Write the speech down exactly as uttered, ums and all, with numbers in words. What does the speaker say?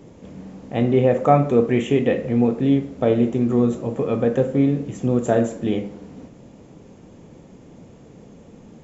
and they have come to appreciate that remotely piloting drones over a battlefield is no child's play